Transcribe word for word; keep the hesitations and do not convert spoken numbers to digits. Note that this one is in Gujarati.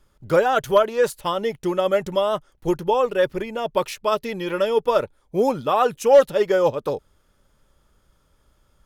ગયા અઠવાડિયે સ્થાનિક ટુર્નામેન્ટમાં ફૂટબોલ રેફરીના પક્ષપાતી નિર્ણયો પર હું લાલચોળ થઈ ગયો હતો.